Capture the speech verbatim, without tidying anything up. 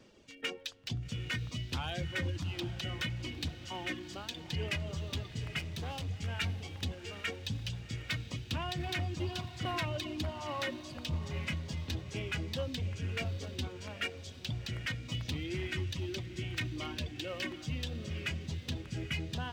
I've heard you knocking on my door last night alone. I heard you calling out to me in the middle of the night. Did you need my love? You need my